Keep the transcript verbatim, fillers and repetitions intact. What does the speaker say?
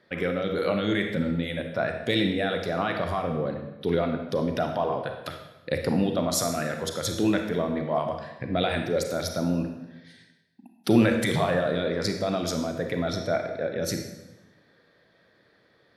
Olen, olen yrittänyt niin, että, että pelin jälkeen aika harvoin tuli annettua mitään palautetta. Ehkä muutama sana, ja koska se tunnetila on niin vahva, että mä lähden työstämään sitä mun tunnetilaa ja, ja, ja sitten analysoimaan ja tekemään sitä. Ja, ja sit